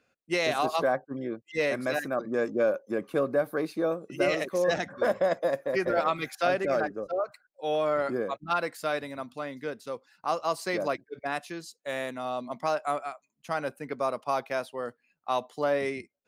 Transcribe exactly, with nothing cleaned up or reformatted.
Yeah, it's distracting I'll, you yeah, and exactly. messing up your, your, your kill death ratio. Is that yeah, what it's called? Exactly. Either I'm exciting and I suck, or yeah. I'm not exciting and I'm playing good. So I'll, I'll save yeah. like good matches. And um, I'm probably I, I'm trying to think about a podcast where I'll play